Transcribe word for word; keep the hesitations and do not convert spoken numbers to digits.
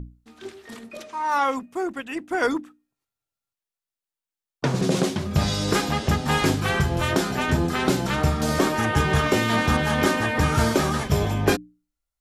Oh, poopity poop.